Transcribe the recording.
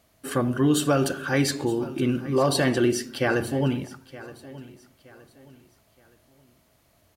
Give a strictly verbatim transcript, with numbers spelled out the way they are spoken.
From Roosevelt High School in Los Angeles, California.